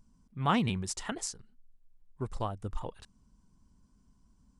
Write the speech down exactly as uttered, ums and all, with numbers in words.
"My name is Tennyson," replied the poet.